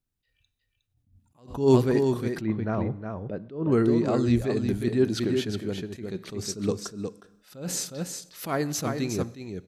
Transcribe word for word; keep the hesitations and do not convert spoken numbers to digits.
I'll go over it quickly now, but don't worry, I'll leave it in the video description if you want to take a closer look. First, find something